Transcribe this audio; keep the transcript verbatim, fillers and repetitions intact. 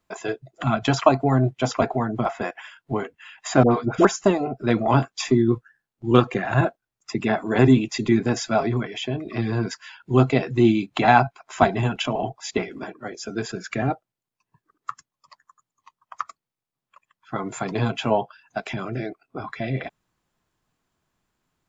with it, uh, just like Warren, just like Warren Buffett would. So the first thing they want to look at to get ready to do this valuation is look at the GAAP financial statement, right? So this is GAAP from financial accounting, okay?